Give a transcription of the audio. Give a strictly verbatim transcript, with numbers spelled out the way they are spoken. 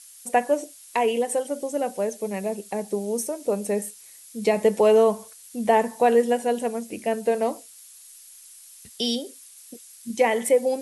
tacos, ahí la salsa tú se la puedes poner a, a tu gusto, entonces ya te puedo dar cuál es la salsa más picante o no. Y ya el segundo